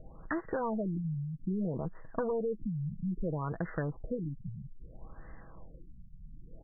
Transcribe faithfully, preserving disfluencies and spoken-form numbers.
After I had been a few minutes, a waiter came and put on a French table.